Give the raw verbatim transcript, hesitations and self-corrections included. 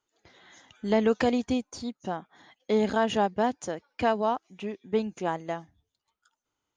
La localité type est Rajabat Kawa du Bengale.